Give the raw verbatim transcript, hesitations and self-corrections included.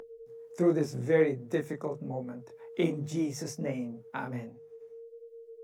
through this very difficult moment. In Jesus' name, amen.